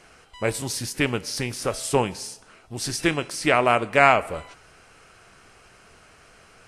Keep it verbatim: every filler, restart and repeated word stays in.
mas um sistema de sensações, um sistema que se alargava